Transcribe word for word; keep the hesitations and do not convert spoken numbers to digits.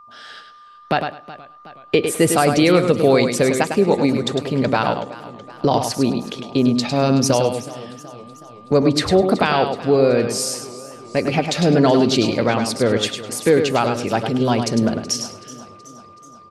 But it's this idea of the void, so exactly what we were talking about last week in terms of when we talk about words, like we have terminology around spiritu- spirituality, like enlightenment.